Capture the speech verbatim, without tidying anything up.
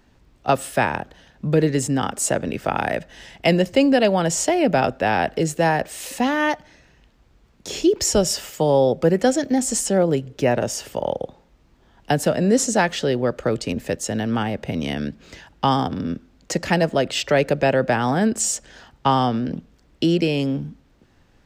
of fat, but it is not seventy-five. And the thing that I want to say about that is that fat keeps us full, but it doesn't necessarily get us full. And so, and this is actually where protein fits in, in my opinion, um, to kind of like strike a better balance. Um, eating